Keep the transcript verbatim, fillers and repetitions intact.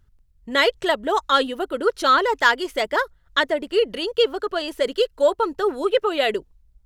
Night క్లబ్లో ఆ యువకుడు చాలా తాగేసాక, అతడికి డ్రింక్ ఇవ్వకపోయేసరికి కోపంతో ఊగిపోయాడు.